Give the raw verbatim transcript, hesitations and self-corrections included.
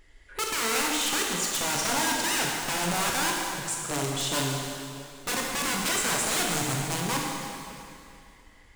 "Preparations, Charles, Father!" exclaimed she. "What a pretty business I leave it, Mabel!"